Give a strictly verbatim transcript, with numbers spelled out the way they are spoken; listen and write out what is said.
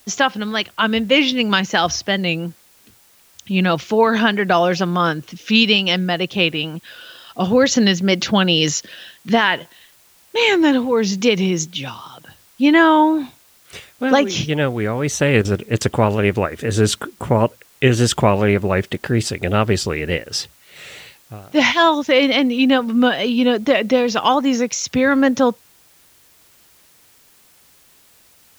stuff. And I'm like, I'm envisioning myself spending, you know, four hundred dollars a month feeding and medicating a horse in his mid twenties that, man, that horse did his job, you know? Well, like, we, you know, we always say is it it's a quality of life. Is this qual is this quality of life decreasing? And obviously it is. Uh, the health and, and you know, you know, there, there's all these experimental